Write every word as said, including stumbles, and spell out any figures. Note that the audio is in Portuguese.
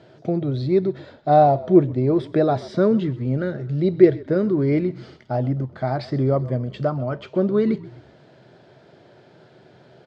conduzido uh, por Deus, pela ação divina, libertando ele ali do cárcere e obviamente da morte. Quando ele